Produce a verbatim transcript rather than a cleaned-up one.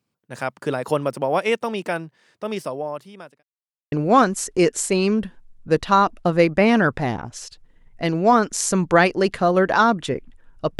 นะครับคือหลายคนอาจจะบอกว่าเอ๊ะต้องมีการต้องมีสวที่มาจาก And once it seemed the top of a banner passed, and once some brightly colored object, a